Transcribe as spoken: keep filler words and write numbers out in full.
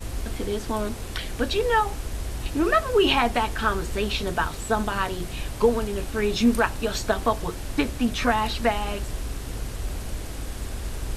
to this one. But you know, you remember we had that conversation about somebody going in the fridge, you wrap your stuff up with fifty trash bags?